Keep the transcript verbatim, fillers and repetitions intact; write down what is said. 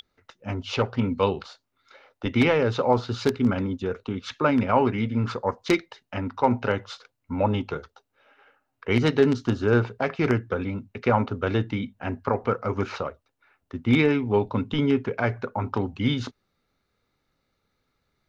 and shocking bills. The D A has asked the city manager to explain how readings are checked and contracts monitored. Residents deserve accurate billing, accountability, and proper oversight. The D A will continue to act until these